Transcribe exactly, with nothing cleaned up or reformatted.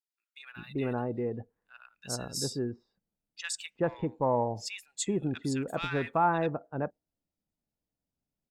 Beam and I did. Uh, this, uh, is this is Just Kickball, Just Kickball Season two, Season two Episode five, an episode.